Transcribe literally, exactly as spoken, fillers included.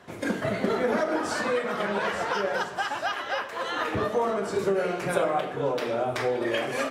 If you haven't seen our next guest performances around town, it's all right, Gloria.